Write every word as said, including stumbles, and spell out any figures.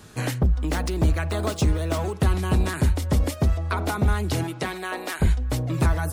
Ngati nikateko chiwelo utanana apa manje ni tanana mpaka